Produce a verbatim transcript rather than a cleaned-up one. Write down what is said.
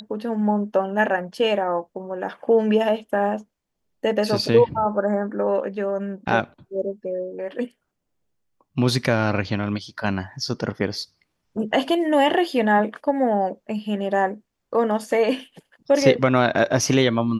escuchas un montón la ranchera o como las cumbias estas de Sí, Peso sí. Pluma, por ejemplo, yo, yo Ah, quiero que ver. música regional mexicana, ¿eso te refieres? Es que no es regional como en general, o no sé, Sí, porque bueno, a- a- así le llamamos